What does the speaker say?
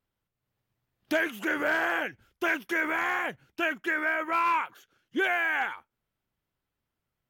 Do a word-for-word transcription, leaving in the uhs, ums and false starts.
Thanksgiving! Thanksgiving! Thanksgiving rocks! Yeah!